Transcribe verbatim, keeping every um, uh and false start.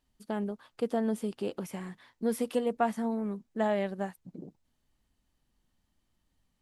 buscando, qué tal no sé qué, o sea, no sé qué le pasa a uno, la verdad.